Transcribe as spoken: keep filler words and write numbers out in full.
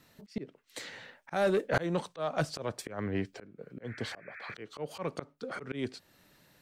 كثير. هذه هي نقطة أثرت في عملية الانتخابات حقيقة، وخرقت حرية